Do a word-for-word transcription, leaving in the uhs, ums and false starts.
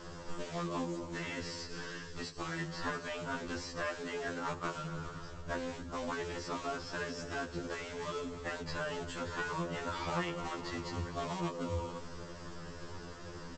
all of this, despite having understanding and and awareness, Allah says that they will enter into hell in high quantity, all of them.